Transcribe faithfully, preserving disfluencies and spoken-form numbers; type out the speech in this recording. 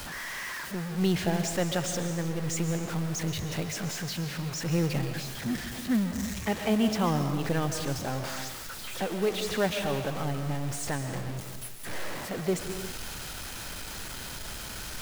Me first, then Justin, and then we're going to see where the conversation takes us as usual. So here we go. At any time, you can ask yourself, at which threshold am I now standing? At this...